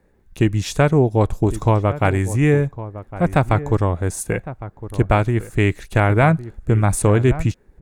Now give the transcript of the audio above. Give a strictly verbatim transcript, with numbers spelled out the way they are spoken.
که بیشتر اوقات خودکار و غریزیه و تفکر آهسته که برای فکر کردن به مسائل پیش